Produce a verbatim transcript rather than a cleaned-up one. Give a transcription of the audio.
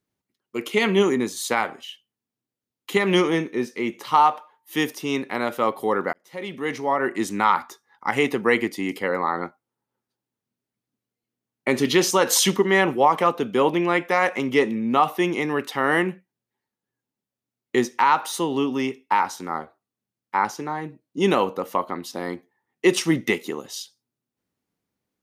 But Cam Newton is a savage. Cam Newton is a top fifteen N F L quarterback. Teddy Bridgewater is not. I hate to break it to you, Carolina. And to just let Superman walk out the building like that and get nothing in return is absolutely asinine. Asinine? You know what the fuck I'm saying. It's ridiculous.